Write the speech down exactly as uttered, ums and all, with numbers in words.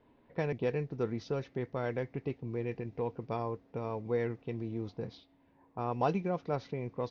kind of get into the research paper, I'd like to take a minute and talk about uh, where can we use this. Uh, multi-graph clustering across